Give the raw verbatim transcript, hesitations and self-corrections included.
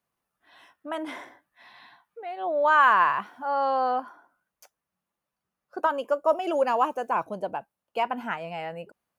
มัน ไม่รู้อะ เออ คือตอนนี้ก็ ก็ไม่รู้นะว่า จะ จากคุณจะแบบแก้ปัญหายังไง อันนี้